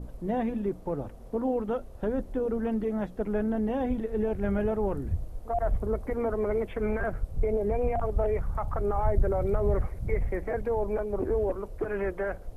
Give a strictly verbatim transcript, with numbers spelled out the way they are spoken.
nähillik bolar. Bu urda hewet döwrülen deňeşdirlerine nähil ilerlemeler boldy. Garaşdyrlyk ýyllarymyň içinde enilen ýagdaý hakyna aýdylarına bir eseser döwründen bir öwürlük derejede